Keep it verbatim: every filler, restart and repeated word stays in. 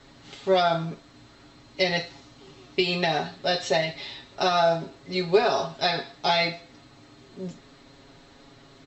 from an Athena, let's say, um, you will. I, I